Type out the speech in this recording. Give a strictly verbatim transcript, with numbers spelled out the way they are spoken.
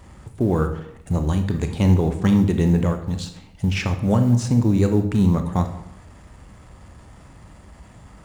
four, and the light of the candle framed it in the darkness and shot one single yellow beam across